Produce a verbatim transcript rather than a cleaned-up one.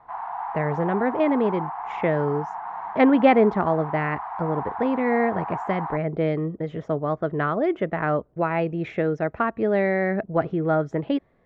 There's a number of animated shows. And we get into all of that a little bit later. Like I said, Brandon is just a wealth of knowledge about why these shows are popular, what he loves and hates.